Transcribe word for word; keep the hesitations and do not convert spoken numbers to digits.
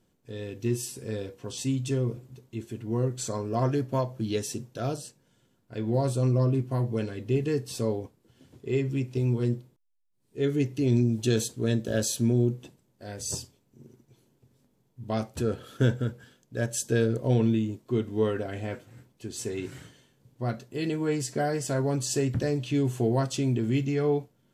uh, this uh, procedure, if it works on Lollipop. Yes, it does. I was on Lollipop when I did it, so everything went, everything just went as smooth as butter. That's the only good word I have to say. But anyways, guys, I want to say thank you for watching the video.